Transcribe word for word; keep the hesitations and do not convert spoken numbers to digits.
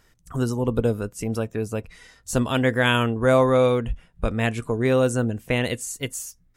There's a little bit of, it seems like there's like some underground railroad, but magical realism and fan. It's, it's,